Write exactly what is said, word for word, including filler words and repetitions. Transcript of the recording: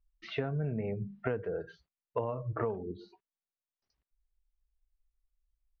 Its German name "Brothers" or "Bros.